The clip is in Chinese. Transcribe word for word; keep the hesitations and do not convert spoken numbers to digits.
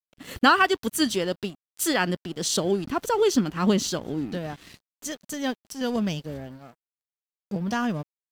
然后他就不自觉的比自然的比的手语，他不知道为什么他会手语。对啊，这这就这就问每一个人了，我们大家有没有